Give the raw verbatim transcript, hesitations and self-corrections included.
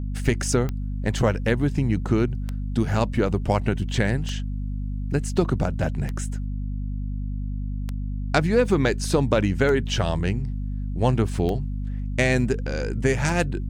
fixer, and tried everything you could to help your other partner to change? Let's talk about that next. Have you ever met somebody very charming, wonderful, and uh, they had